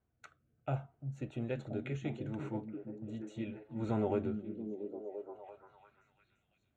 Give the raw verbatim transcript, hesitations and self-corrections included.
Ah, c'est une lettre de cachet qu'il vous faut, dit-il, vous en aurez deux.